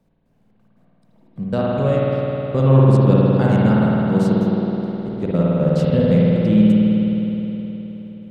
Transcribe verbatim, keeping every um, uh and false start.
那因为俄罗斯跟阿里纳都是一个前任美第一。